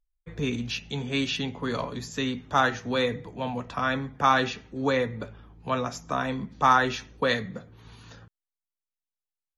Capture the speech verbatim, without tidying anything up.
Page in Haitian Creole. You say page web one more time, page web one last time, page web.